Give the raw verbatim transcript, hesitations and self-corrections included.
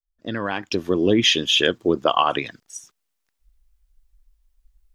interactive relationship with the audience.